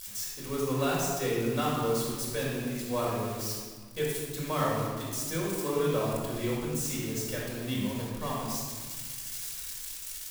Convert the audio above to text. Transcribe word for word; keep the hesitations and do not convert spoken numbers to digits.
It was the last day the Nautilus would spend in these waterways. If, tomorrow, it still floated off to the open sea as Captain Nemo had promised.